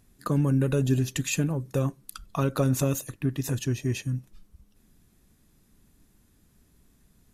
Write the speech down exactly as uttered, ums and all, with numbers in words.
They come under the jurisdiction of the Arkansas Activities Association.